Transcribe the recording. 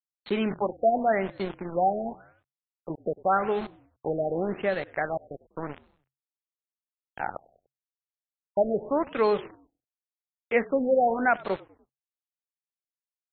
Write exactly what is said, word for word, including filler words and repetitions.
sin importar la desigualdad, el pecado o la herencia de cada persona. Ah. Para nosotros, esto lleva a una